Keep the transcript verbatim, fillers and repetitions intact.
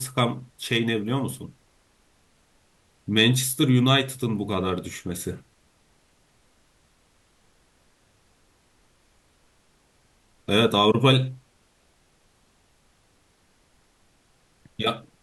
sıkan şey ne biliyor musun? Manchester United'ın bu kadar düşmesi. Evet, Avrupa ya